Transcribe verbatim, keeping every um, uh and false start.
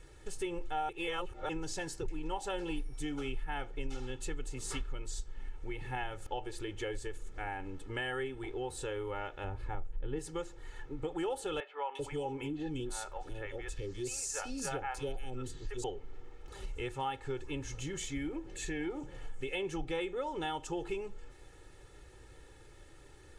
Interesting, uh, E L, in the sense that we not only do we have in the nativity sequence, we have obviously Joseph and Mary, we also uh, uh, have Elizabeth, but we also later on we will meet, meet uh, Octavius, Octavius Caesar, Caesar and, and Sybil. If I could introduce you to the angel Gabriel, now talking